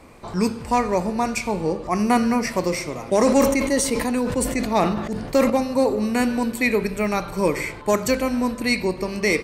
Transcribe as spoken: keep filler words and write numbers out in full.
লুৎফর রহমান সহ অন্যান্য সদস্যরা। পরবর্তীতে সেখানে উপস্থিত হন উত্তরবঙ্গ উন্নয়ন মন্ত্রী রবীন্দ্রনাথ ঘোষ, পর্যটন মন্ত্রী গৌতম দেব,